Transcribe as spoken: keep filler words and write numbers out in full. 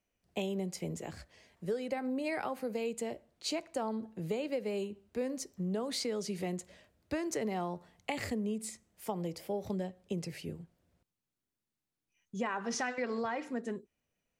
eenentwintig. Wil je daar meer over weten? Check dan w w w punt no sales event punt n l en geniet van dit volgende interview. Ja, we zijn weer live met een